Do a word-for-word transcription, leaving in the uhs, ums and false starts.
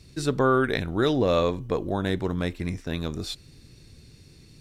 is a bird and real love, but weren't able to make anything of this.